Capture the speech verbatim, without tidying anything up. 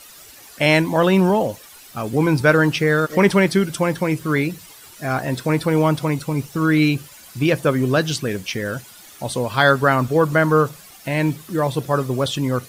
And Marlene Roll, uh, Women's Veteran Chair, twenty twenty-two to twenty twenty-three, uh, and twenty twenty-one, twenty twenty-three V F W Legislative Chair, also a Higher Ground board member, and you're also part of the Western New York